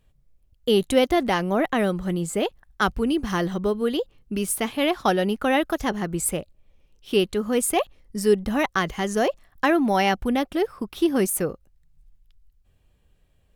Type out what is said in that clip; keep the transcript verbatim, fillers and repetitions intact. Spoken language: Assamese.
এইটো এটা ডাঙৰ আৰম্ভণি যে আপুনি ভাল হ'ব বুলি বিশ্বাসেৰে সলনি কৰাৰ কথা ভাবিছে। সেইটো হৈছে যুদ্ধৰ আধা জয় আৰু মই আপোনাক লৈ সুখী হৈছোঁ।